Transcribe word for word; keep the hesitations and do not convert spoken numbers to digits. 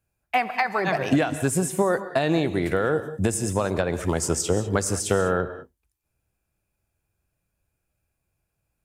Everybody. Yes, this is for any reader. This is what I'm getting from my sister. My sister